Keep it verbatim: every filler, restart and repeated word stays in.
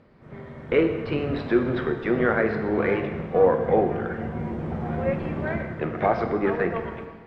eighteen students were junior high school age or older. Where do you work? Impossible, you think?